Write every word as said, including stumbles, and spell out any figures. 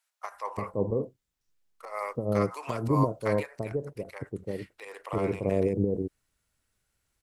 atau, atau ber, ke, kagum, kagum atau kaget, kaget ya ketika dari perayaan dari